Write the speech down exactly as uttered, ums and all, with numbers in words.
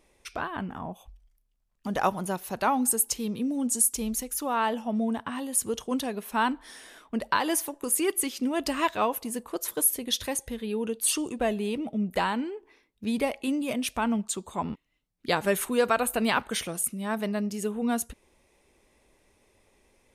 sparen auch. Und auch unser Verdauungssystem, Immunsystem, Sexualhormone, alles wird runtergefahren und alles fokussiert sich nur darauf, diese kurzfristige Stressperiode zu überleben, um dann wieder in die Entspannung zu kommen. Ja, weil früher war das dann ja abgeschlossen, ja, wenn dann diese Hungers